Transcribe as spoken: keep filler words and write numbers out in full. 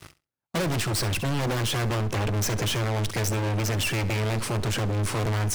A vegyes úszás mai adásában természetesen most kezdem a Vizes vé bé legfontosabb információt.